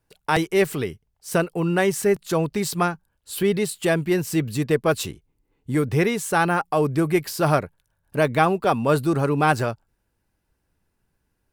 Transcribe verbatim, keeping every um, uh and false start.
आइएफले सन् उन्नाइस सय चौँतिसमा स्विडिस च्याम्पियनसिप जितेपछि यो धेरै साना औद्योगिक सहर र गाउँका मजदुरहरूमाझ